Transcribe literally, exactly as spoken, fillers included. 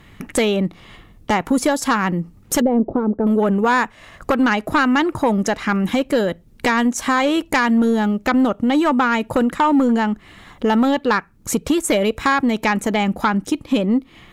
เจนแต่ผู้เชี่ยวชาญแสดงความกังวลว่ากฎหมายความมั่นคงจะทำให้เกิดการใช้การเมืองกำหนดนโยบายคนเข้าเมืองละเมิดหลักสิทธิเสรีภาพในการแสดงความคิดเห็น